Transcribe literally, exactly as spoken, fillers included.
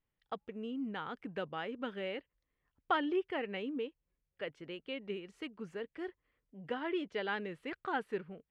اپنی ناک دبائے بغیر پلی کرنئی میں کچرے کے ڈھیر سے گزر کر گاڑی چلانے سے قاصر ہوں۔